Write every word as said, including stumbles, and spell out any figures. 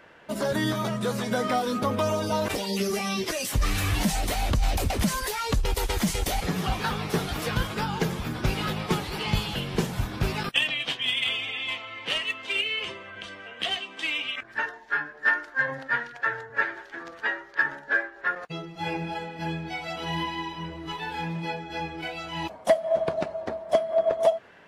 Yo soy de calentón, pero la